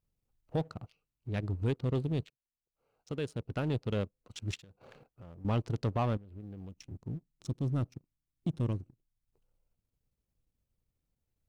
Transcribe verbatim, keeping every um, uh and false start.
Pokaż, jak wy to rozumiecie. Zadaję sobie pytanie, które oczywiście maltretowałem w innym odcinku. Co to znaczy? I to rozumiem.